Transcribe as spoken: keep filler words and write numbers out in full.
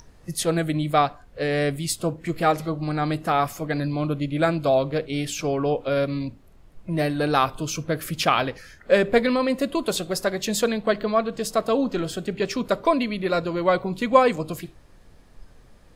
edizione veniva eh, visto più che altro come una metafora nel mondo di Dylan Dog e solo um, nel lato superficiale. Eh, per il momento è tutto. Se questa recensione in qualche modo ti è stata utile o se ti è piaciuta, condividila dove vuoi con chi vuoi, voto finale.